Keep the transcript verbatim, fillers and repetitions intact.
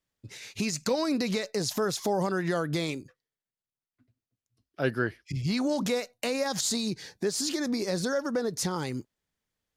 He's going to get his first four hundred yard game. I agree. He will get A F C. This is going to be, has there ever been a time